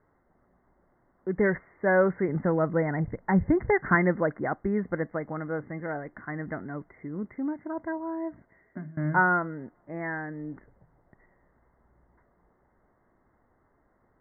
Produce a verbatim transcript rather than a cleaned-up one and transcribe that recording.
they're so sweet and so lovely, and I th- I think they're kind of like yuppies, but it's like one of those things where I like kind of don't know too too much about their lives. Mm-hmm. Um, and